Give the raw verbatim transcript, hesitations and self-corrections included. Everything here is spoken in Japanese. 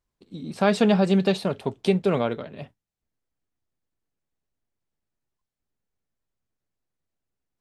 い最初に始めた人の特権ってのがあるからね。